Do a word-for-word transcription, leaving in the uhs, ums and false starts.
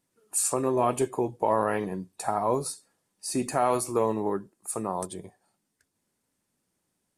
Phonological borrowing in Taos: see Taos loanword phonology.